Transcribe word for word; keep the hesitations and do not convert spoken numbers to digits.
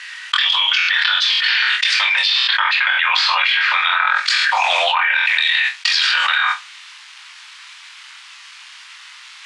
so gespielt hat. Die fand ich, fand ich grandios, zum Beispiel von äh, vom Humor her, den die, diese Filme haben.